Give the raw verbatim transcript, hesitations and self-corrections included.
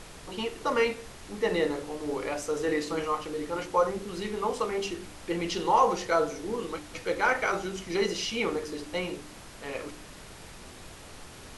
E também entender, né, como essas eleições norte-americanas podem, inclusive, não somente permitir novos casos de uso, mas pegar casos de uso que já existiam, né, que vocês têm é,